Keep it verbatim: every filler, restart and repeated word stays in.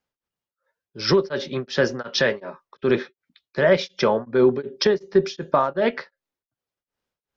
Rzucać im przeznaczenia, których treścią byłby czysty przypadek?